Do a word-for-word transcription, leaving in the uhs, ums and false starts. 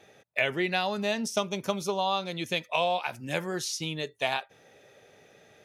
every now and then something comes along and you think, oh, I've never seen it that